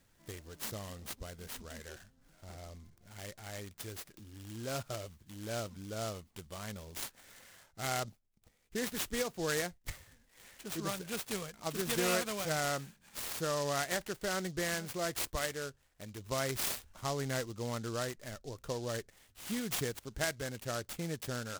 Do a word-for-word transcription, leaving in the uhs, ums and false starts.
favorite songs by this writer. Um, I, I just love, love, love the vinyls. Um, here's the spiel for you. Just run, just, just do it. I'll just, just do it. it. Um, so uh, after founding bands like Spider and Device, Holly Knight would go on to write uh, or co-write huge hits for Pat Benatar, Tina Turner,